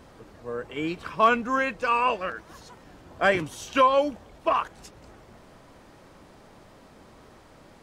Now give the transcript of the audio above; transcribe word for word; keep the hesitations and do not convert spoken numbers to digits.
For eight hundred dollars. I am so fucked.